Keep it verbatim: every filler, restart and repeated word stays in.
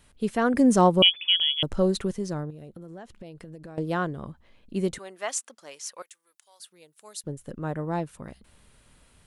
He found Gonzalvo opposed with his army on the left bank of the Garigliano, either to invest the place or to repulse reinforcements that might arrive for it.